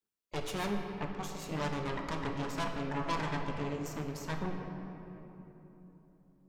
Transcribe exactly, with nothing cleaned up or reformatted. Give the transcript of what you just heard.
Etxean, oposizioaren alkaterik ezarpen gogorragatik egin zen ezagun.